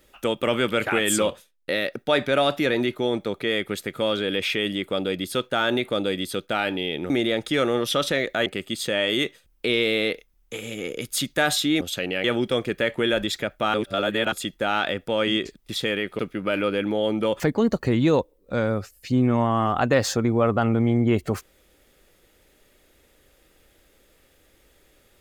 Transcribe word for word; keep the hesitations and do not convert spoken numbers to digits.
proprio per Cazzo. quello. Eh, poi però ti rendi conto che queste cose le scegli quando hai diciotto anni, quando hai diciotto anni, non mi anch'io non lo so se anche chi sei, e, e, e città sì, non sai neanche, hai avuto anche te quella di scappare dalla della città e poi ti sei reso più bello del mondo. Fai conto che io eh, fino a adesso, riguardandomi indietro,